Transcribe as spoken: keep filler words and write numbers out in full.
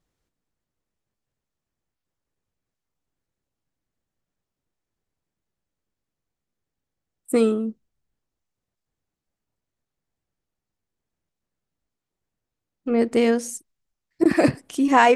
Sim. Meu Deus. Que raiva.